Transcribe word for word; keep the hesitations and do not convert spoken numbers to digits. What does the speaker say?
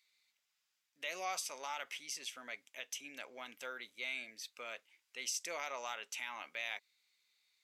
they lost a lot of pieces from a, a team that won thirty games, but they still had a lot of talent back.